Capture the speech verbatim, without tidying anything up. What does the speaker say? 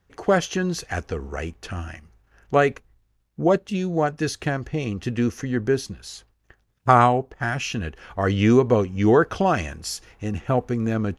questions at the right time. Like, what do you want this campaign to do for your business? How passionate are you about your clients in helping them